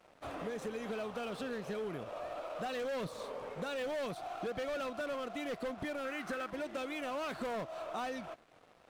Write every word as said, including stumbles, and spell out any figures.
Messi le dijo a Lautaro, yo ya hice uno. Dale vos, dale vos. Le pegó Lautaro Martínez con pierna derecha, la pelota viene abajo. Al